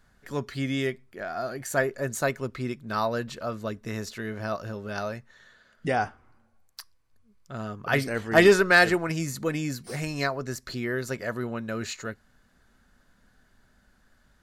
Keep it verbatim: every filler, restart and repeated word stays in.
encyclopedic, uh, encyclopedic knowledge of like the history of Hill, Hill Valley. Yeah. Um, I every, I just imagine every, when he's when he's hanging out with his peers, like everyone knows Strick.